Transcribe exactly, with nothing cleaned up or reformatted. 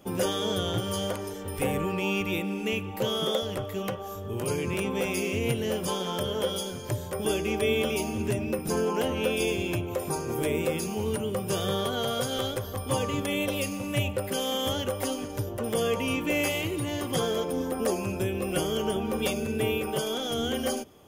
திருநீர் என்னை காக்கும் வடிவேலவா வடிவேல் எந்தன் துணையே வேல் முருகா வடிவேல் என்னை காக்கும் வடிவேலவா உந்தன் நாணம் என்னை நாளும்